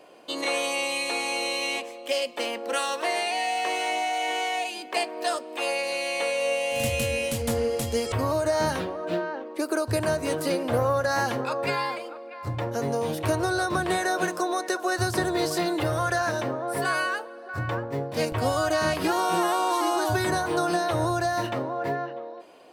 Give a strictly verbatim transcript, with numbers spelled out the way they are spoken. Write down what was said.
Que te probé y te toqué. Te cura, yo creo que nadie te ignora. Okay. Ando buscando la manera, a ver cómo te puedo hacer mi señora. So. Te cura, yo sigo esperando la hora.